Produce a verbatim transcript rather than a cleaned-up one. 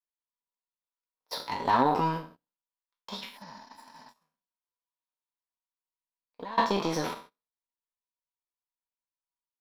zu erlauben, tiefer. Lad dir diese